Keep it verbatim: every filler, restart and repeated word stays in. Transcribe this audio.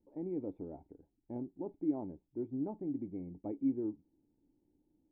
any of us are after. And let's be honest, there's nothing to be gained by either